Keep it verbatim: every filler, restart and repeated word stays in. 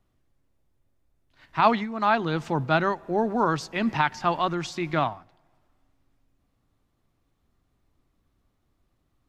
How you and I live, for better or worse, impacts how others see God.